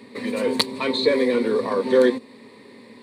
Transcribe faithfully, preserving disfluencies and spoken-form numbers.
I'm standing under our very